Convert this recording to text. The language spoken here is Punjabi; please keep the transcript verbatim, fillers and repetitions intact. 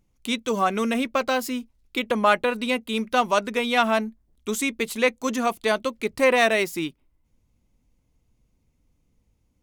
ਕੀ ਤੁਹਾਨੂੰ ਨਹੀਂ ਪਤਾ ਸੀ ਕਿ ਟਮਾਟਰ ਦੀਆਂ ਕੀਮਤਾਂ ਵੱਧ ਗਈਆਂ ਹਨ? ਤੁਸੀਂ ਪਿਛਲੇ ਕੁੱਝ ਹਫ਼ਤਿਆਂ ਤੋਂ ਕਿੱਥੇ ਰਹਿ ਰਹੇ ਸੀ?